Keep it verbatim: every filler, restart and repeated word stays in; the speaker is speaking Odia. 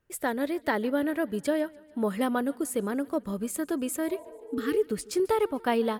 ସ୍ଥାନରେ ତାଲିବାନର ବିଜୟ ମହିଳାମାନଙ୍କୁ ସେମାନଙ୍କ ଭବିଷ୍ୟତ ବିଷୟରେ ଭାରି ଦୁଶ୍ଚିନ୍ତାରେ ପକାଇଲା।